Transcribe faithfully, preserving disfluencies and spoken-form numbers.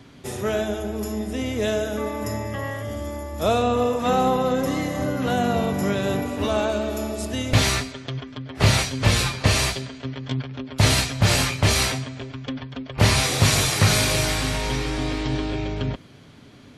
From the end of our elaborate plastic,